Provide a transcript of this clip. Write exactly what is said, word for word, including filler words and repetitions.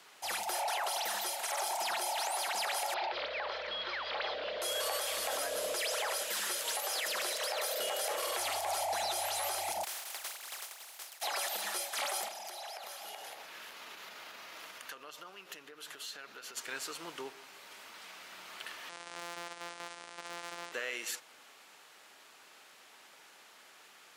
Então nós não entendemos que o cérebro dessas crianças mudou. dez